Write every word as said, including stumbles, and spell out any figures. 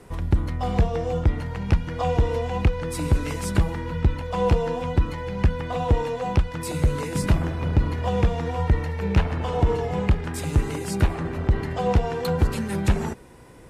Oh, oh, till it's gone. Oh, oh, till it's gone. Oh, oh, till it's gone. Oh, what can I do?